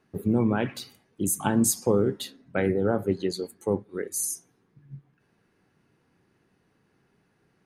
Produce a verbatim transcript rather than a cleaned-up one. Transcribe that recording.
The nomad is unspoilt by the ravages of progress.